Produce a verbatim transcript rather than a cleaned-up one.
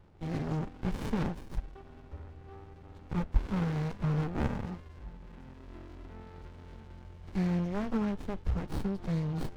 you assist a pie on a roll. And you're going to put some things